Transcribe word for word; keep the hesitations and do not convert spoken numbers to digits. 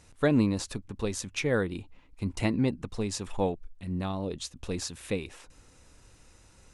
Friendliness took the place of charity, contentment the place of hope, and knowledge the place of faith.